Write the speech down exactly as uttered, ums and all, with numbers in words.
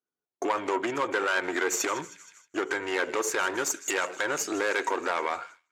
Cuando vino de la emigración, yo tenía doce años y apenas le recordaba.